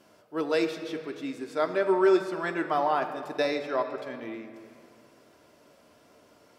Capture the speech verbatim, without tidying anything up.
relationship with Jesus. I've never really surrendered my life, then today is your opportunity.